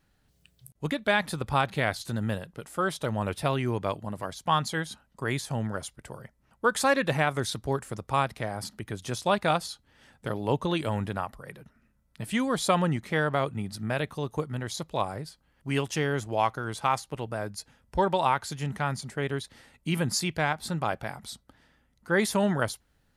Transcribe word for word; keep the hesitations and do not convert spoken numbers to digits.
We'll get back to the podcast in a minute, but first I want to tell you about one of our sponsors, Grace Home Respiratory. We're excited to have their support for the podcast because just like us, they're locally owned and operated. If you or someone you care about needs medical equipment or supplies, wheelchairs, walkers, hospital beds, portable oxygen concentrators, even C PAPs and BiPAPs, Grace Home Respiratory